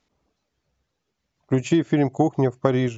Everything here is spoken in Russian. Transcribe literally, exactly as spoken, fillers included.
включи фильм кухня в париже